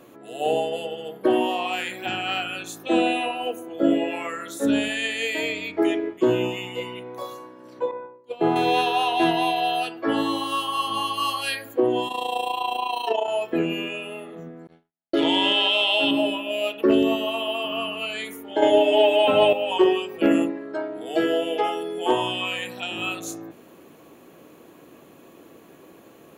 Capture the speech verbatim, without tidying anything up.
Oh, why hast thou forsaken me, God, my Father, God, my Father, oh, why hast